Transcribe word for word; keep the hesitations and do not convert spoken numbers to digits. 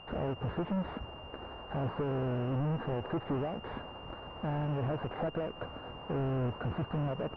uh, positions, has a unit for fifty watts, and it has a cab lock uh, consisting of up